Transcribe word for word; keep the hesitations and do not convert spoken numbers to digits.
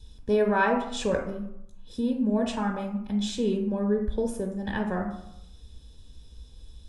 They arrived shortly, he more charming and she more repulsive than ever.